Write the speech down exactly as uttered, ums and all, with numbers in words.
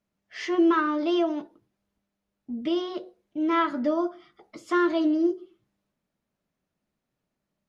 Chemin Léon Besnardeau, Saint-Rémy